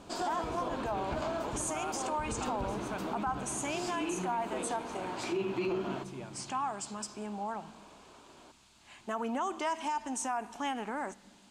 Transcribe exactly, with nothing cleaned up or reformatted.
Not long ago, the same stories told about the same night sky that's up there. Stars must be immortal. Now we know death happens on planet Earth,